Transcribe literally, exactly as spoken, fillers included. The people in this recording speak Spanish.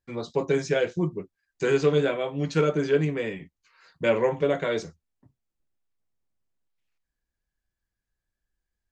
no es potencia de fútbol. Entonces eso me llama mucho la atención y me, me rompe la cabeza.